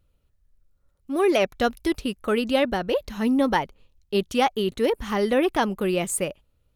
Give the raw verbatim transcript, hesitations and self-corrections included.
মোৰ লেপটপটো ঠিক কৰি দিয়াৰ বাবে ধন্যবাদ। এতিয়া এইটোৱে ভালদৰে কাম কৰি আছে।